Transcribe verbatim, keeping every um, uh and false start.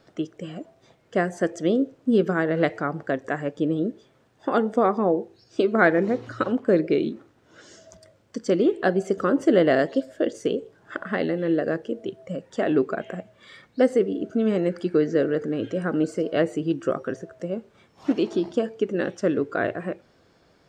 देखते हैं क्या सच में ये वायरल है काम करता है कि नहीं। और वाह, ये वायरल है काम कर गई। तो चलिए अब इसे कॉन्सीलर लगा के फिर से आईलाइनर लगा के देखते हैं क्या लुक आता है। वैसे भी इतनी मेहनत की कोई ज़रूरत नहीं थी, हम इसे ऐसे ही ड्रॉ कर सकते हैं। देखिए क्या कितना अच्छा लुक आया है।